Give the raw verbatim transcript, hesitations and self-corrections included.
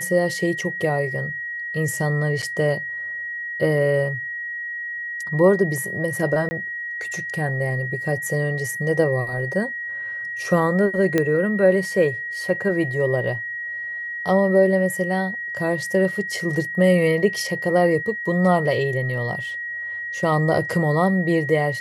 Mesela şey çok yaygın. İnsanlar işte eee, bu arada biz mesela ben küçükken de yani birkaç sene öncesinde de vardı. Şu anda da görüyorum böyle şey şaka videoları. Ama böyle mesela karşı tarafı çıldırtmaya yönelik şakalar yapıp bunlarla eğleniyorlar. Şu anda akım olan bir diğer